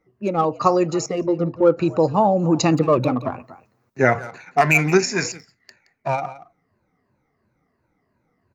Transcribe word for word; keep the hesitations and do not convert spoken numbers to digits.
you know, colored, disabled, and poor people home who tend to vote Democratic. Yeah. I mean, this is, uh,